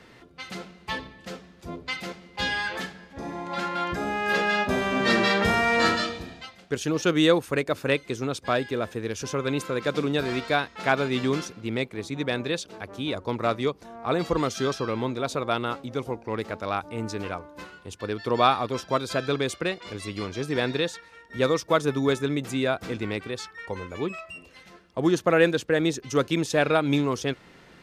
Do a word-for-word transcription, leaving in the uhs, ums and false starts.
Per si no ho sabíeu, Frec a Frec, que és un espai que la Federació Sardanista de Catalunya dedica cada dilluns, dimecres i divendres, aquí, a Com Ràdio, a la informació sobre el món de la sardana i del folklore català en general. Ens podeu trobar a dos quarts de set del vespre, els dilluns i els divendres, i a dos quarts de dues del migdia, el dimecres, com el d'avui. Avui us parlarem dels Premis Joaquim Serra mil nou-cents